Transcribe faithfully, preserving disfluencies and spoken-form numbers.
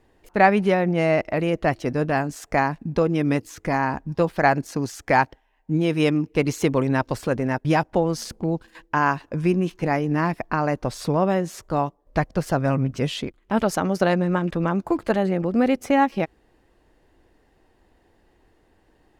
Pravidelne lietate do Dánska, do Nemecka, do Francúzska. Neviem, kedy ste boli naposledy na Japonsku a v iných krajinách, ale to Slovensko, tak to sa veľmi teší. A to samozrejme, mám tu mamku, ktorá žije v Budmericiach.